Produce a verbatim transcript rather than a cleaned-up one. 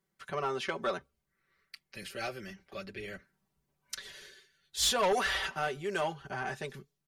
for coming on the show, brother. Thanks for having me. Glad to be here. So, uh, you know, uh, I think